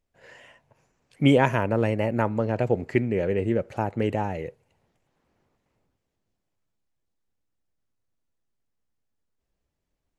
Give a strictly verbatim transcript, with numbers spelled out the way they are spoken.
มีอาหารอะไรแนะนำบ้างครับถ้าผมขึ้นเหนือไปเลยที่แบบพลาดไม่ได้อะ